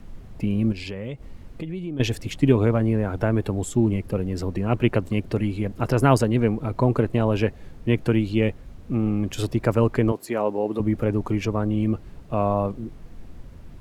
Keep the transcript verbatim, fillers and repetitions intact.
tým, že keď vidíme, že v tých štyroch evaníliách, dajme tomu, sú niektoré nezhody. Napríklad v niektorých je, a teraz naozaj neviem konkrétne, ale že v niektorých je, čo sa týka Veľkej noci alebo období pred ukrižovaním,